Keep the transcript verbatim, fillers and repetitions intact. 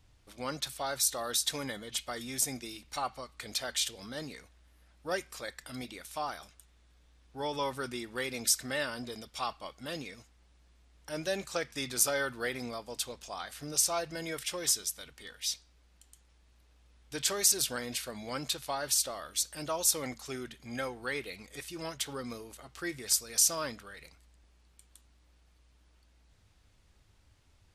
one to five stars to an image by using the pop-up contextual menu. Right-click a media file. Roll over the Ratings command in the pop-up menu, and then click the desired rating level to apply from the side menu of choices that appears. The choices range from one to five stars and also include no rating if you want to remove a previously assigned rating.